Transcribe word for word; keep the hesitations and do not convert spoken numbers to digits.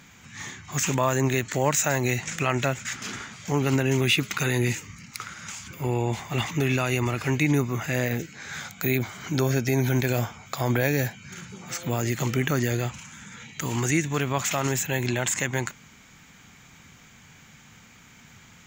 उसके बाद इनके पॉट्स आएंगे प्लांटर, उनके अंदर इनको शिफ्ट करेंगे। तो अल्हम्दुलिल्लाह ये हमारा कंटिन्यू है, करीब दो से तीन घंटे का काम रह गया, उसके बाद ये कंप्लीट हो जाएगा। तो मज़ीद पूरे पाकिस्तान में इस तरह की लैंडस्केपिंग